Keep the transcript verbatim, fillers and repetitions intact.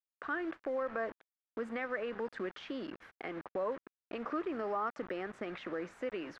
pined for but was never able to achieve, end quote, including the law to ban sanctuary cities,